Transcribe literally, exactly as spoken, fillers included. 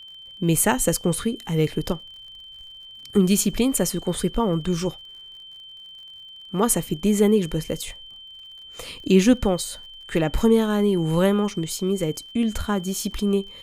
Mais ça, ça se construit avec le temps. Une discipline, ça se construit pas en deux jours. Moi, ça fait des années que je bosse là-dessus. Et je pense que la première année où vraiment je me suis mise à être ultra disciplinée